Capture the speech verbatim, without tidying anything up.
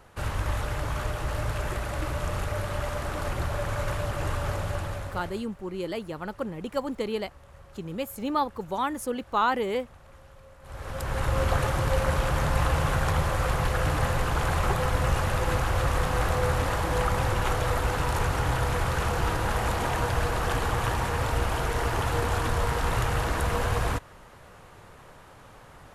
கதையும் புரியல, எவனுக்கும் நடிக்கவும் தெரியல. இனிமே சினிமாவுக்கு வான்னு சொல்லி பாரு.